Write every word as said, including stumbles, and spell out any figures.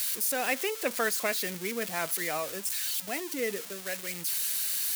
So I think the first question we would have for y'all is, when did the Red Wings